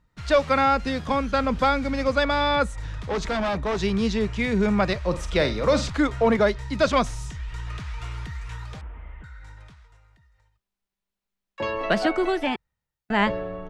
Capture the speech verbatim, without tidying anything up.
っちゃおうかなという魂胆の番組でございます。お時間はごじにじゅうきゅうふんまでお付き合いよろしくお願いいたします。和食御膳は